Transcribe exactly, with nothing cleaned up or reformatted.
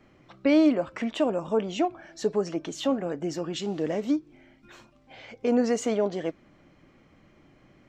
pays, leur culture, leur religion, se posent les questions de, des origines de la vie. Et nous essayons d'y répondre.